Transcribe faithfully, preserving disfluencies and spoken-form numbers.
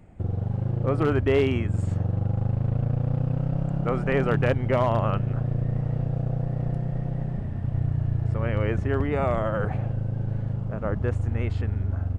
Those were the days. Those days are dead and gone. So anyways, here we are at our destination.